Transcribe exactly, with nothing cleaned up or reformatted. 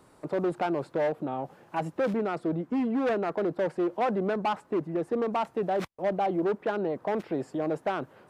all those kind of stuff now. As it has been now, so the E U and are going to talk say all the member states, if they say member state that other European uh, countries, you understand,